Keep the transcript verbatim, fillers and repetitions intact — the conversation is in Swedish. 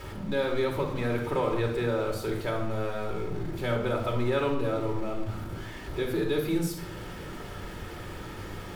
När vi har fått mer klarhet i det så kan, kan jag berätta mer om det. Då, men det, det finns